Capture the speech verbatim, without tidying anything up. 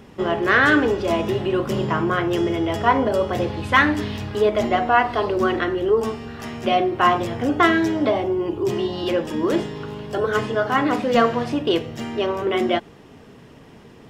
Warna menjadi biru kehitaman yang menandakan bahwa pada pisang ia terdapat kandungan amilum, dan pada kentang dan ubi rebus menghasilkan hasil yang positif yang menandakan